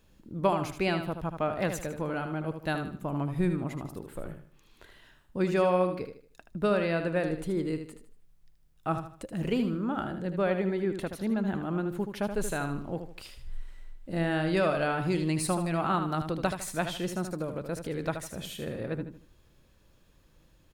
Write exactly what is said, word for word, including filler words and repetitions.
barnsben för att pappa älskade Povel Ramel och den form av humor som han stod för. Och jag började väldigt tidigt att rimma. Det började med julklappsrimmen hemma, men fortsatte sen och eh, göra hyllningssånger och annat och dagsverser i Svenska Dagbladet. Jag skrev ju dagsvers, jag vet inte,